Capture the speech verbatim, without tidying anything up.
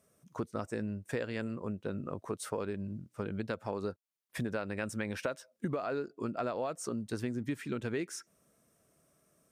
kurz nach den Ferien und dann auch kurz vor den vor der Winterpause findet da eine ganze Menge statt. Überall und allerorts und deswegen sind wir viel unterwegs.